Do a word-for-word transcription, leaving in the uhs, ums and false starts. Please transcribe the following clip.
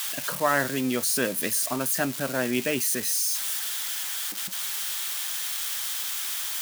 acquiring your service on a temporary basis.